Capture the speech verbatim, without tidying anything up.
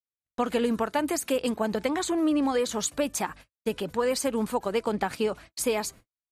Porque lo importante es que en cuanto tengas un mínimo de sospecha de que puede ser un foco de contagio, seas